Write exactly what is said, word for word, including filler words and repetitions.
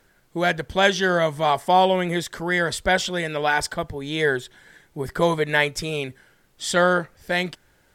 who had the pleasure of uh, following his career, especially in the last couple years with COVID nineteen. Sir, thank you.